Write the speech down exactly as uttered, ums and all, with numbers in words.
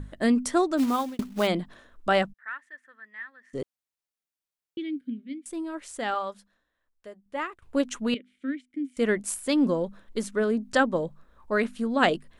until the moment when, by a process of analysis, in convincing ourselves that that which we at first considered single is really double, or if you like,